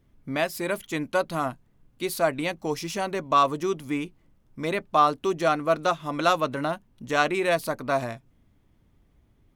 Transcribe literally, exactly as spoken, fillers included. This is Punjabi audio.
ਮੈਂ ਸਿਰਫ਼ ਚਿੰਤਤ ਹਾਂ ਕਿ ਸਾਡੀਆਂ ਕੋਸ਼ਿਸ਼ਾਂ ਦੇ ਬਾਵਜੂਦ ਵੀ ਮੇਰੇ ਪਾਲਤੂ ਜਾਨਵਰ ਦਾ ਹਮਲਾ ਵਧਣਾ ਜਾਰੀ ਰਹਿ ਸਕਦਾ ਹੈ।